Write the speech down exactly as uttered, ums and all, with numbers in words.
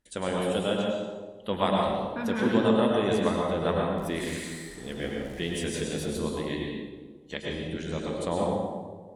chce Wam ją sprzedać, to warto. Te pudło naprawdę jest warte nawet tych, nie wiem, pięćset siedemset złotych, jak niektórzy za to chcą.